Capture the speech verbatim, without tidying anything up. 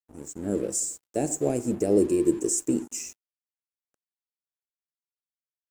He's nervous. That's why he delegated the speech.